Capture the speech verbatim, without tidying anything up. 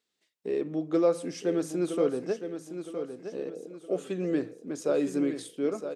E, bu Glass üçlemesini söyledi. Üçlemesini söyledi. E, o filmi mesela izlemek istiyorum.